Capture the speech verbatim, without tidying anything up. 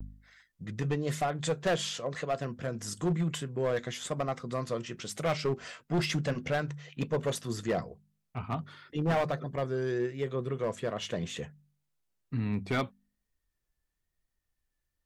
Gdyby nie fakt, że też on chyba ten pręt zgubił, czy była jakaś osoba nadchodząca, on się przestraszył, puścił ten pręt i po prostu zwiał. Aha. I miała tak naprawdę jego druga ofiara szczęście. To ja